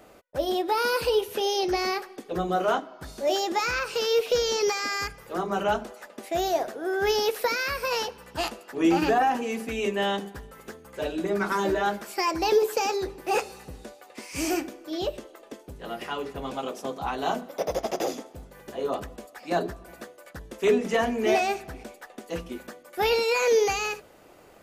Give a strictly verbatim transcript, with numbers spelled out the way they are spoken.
ويباهي فينا. كمان مرة. ويباهي فينا. كمان مرة. في ويباهي ويباهي فينا. سلم على. سلم سلم. يلا نحاول كمان مرة بصوت أعلى. أيوة يلا. في الجنة. احكي. في الجنة.